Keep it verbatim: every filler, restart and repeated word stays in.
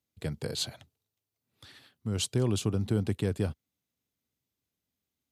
liikenteeseen. Myös teollisuuden työntekijät ja